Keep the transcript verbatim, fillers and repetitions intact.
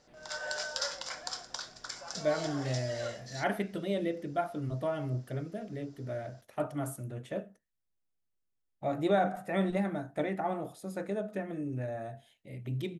بعمل آه، عارف التومية اللي هي بتتباع في المطاعم والكلام ده، اللي هي بتبقى بتتحط مع السندوتشات. اه دي بقى بتتعمل ليها م- طريقة عمل مخصصة كده، بتعمل آه، بتجيب